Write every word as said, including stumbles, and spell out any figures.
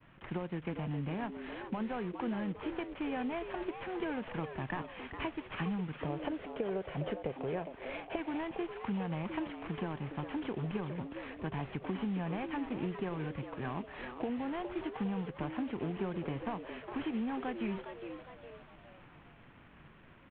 줄어들게 되는데요. 먼저 육군은 칠십칠 년에 삼십삼 개월로 줄었다가 팔십사 년부터 삼십 개월로 단축됐고요. 해군은 칠십구 년에 삼십구 개월에서 삼십오 개월로, 또 다시 구십 년에 삼십이 개월로 됐고요. 공군은 칠십구 년부터 삼십오 개월이 돼서 구십이 년까지